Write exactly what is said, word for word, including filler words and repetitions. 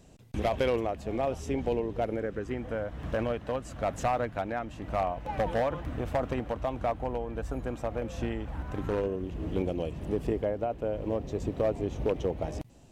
Drapelul național, simbolul care ne reprezintă pe noi toți, ca țară, ca neam și ca popor. E foarte important ca acolo unde suntem să avem și tricolorul lângă noi, de fiecare dată, în orice situație și cu orice ocazie.